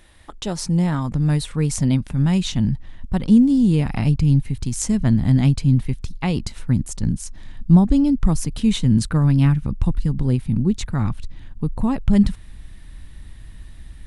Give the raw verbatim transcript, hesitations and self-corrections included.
Not just now the most recent information, but in the year eighteen fifty-seven and eighteen fifty-eight, for instance, mobbing and prosecutions growing out of a popular belief in witchcraft were quite plentiful.